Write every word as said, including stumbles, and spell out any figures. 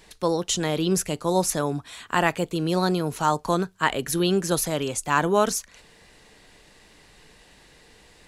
Spoločné rímske Koloseum a rakety Millennium Falcon a X-Wing zo série Star Wars